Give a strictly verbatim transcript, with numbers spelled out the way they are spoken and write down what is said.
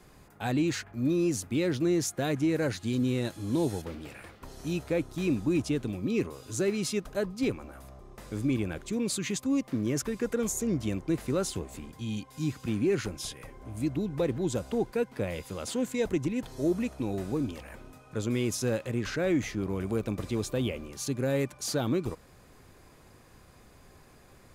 а лишь неизбежная стадия рождения нового мира. И каким быть этому миру зависит от демонов. В мире Ноктюрн существует несколько трансцендентных философий, и их приверженцы ведут борьбу за то, какая философия определит облик нового мира. Разумеется, решающую роль в этом противостоянии сыграет сам игрок.